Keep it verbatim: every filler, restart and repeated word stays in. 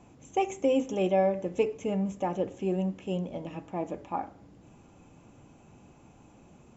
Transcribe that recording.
Six days later, the victim started feeling pain in her private part.